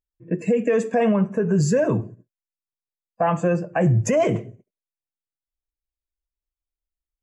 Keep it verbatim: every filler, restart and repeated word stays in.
to take those penguins to the zoo. Tom says, I did.